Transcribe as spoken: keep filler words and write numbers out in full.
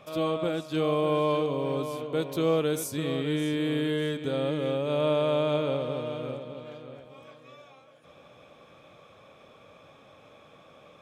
تو به جز به تو رسیدم.